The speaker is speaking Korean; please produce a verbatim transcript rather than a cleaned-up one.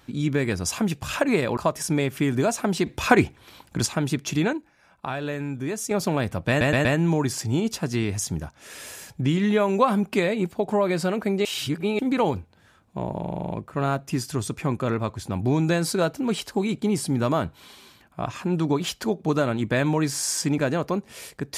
이백에서 삼십팔 위에 커티스 메이필드가 삼십팔 위. 그리고 삼십칠 위는 아일랜드의 싱어송라이터 벤, 벤, 벤 모리슨이 차지했습니다. 닐 영과 함께 이 포크록에서는 굉장히 신비로운 어, 그런 아티스트로서 평가를 받고 있습니다. 문댄스 같은 뭐 히트곡이 있긴 있습니다만 아, 한두 곡 히트곡보다는 이 벤 모리슨이 가진 어떤 그